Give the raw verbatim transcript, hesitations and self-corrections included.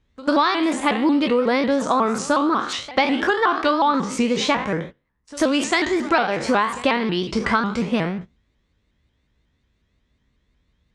The lioness had wounded Orlando's arm so much that he could not go on to see the shepherd, so he sent his brother to ask Ganymede to come to him.